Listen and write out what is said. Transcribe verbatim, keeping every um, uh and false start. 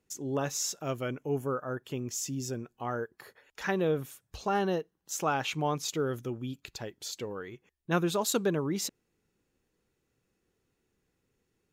less of an overarching season arc, kind of planet slash monster of the week type story. Now, there's also been a recent